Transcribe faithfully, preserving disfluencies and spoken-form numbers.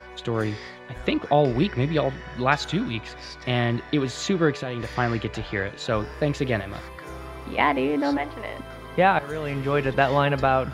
story, I think all week, maybe all last two weeks. And it was super exciting to finally get to hear it. So thanks again, Emma. Yeah, dude, don't mention it. Yeah, I really enjoyed it. That line about